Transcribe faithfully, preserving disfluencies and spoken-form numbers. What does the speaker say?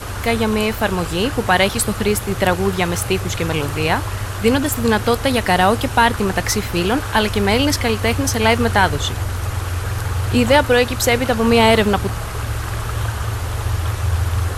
Για μια εφαρμογή που παρέχει στο χρήστη τραγούδια με στίχους και μελωδία, δίνοντας τη δυνατότητα για καραόκε πάρτι μεταξύ φίλων αλλά και με Έλληνες καλλιτέχνες σε live μετάδοση. Η ιδέα προέκυψε έπειτα από μια έρευνα που